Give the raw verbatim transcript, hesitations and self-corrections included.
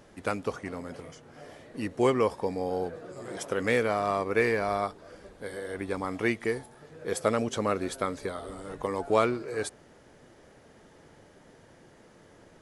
y tantos kilómetros. Y pueblos como Estremera, Brea, eh, Villamanrique están a mucha más distancia, con lo cual es